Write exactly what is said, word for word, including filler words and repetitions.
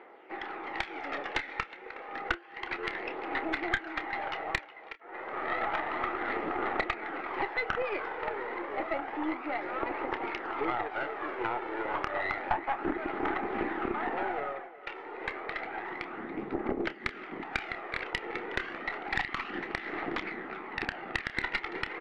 Wow, that's not